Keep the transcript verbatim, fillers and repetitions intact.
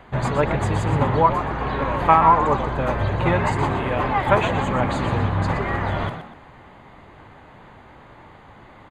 so they can see some of the work, fine artwork that the, the kids and the uh, professionals are actually doing.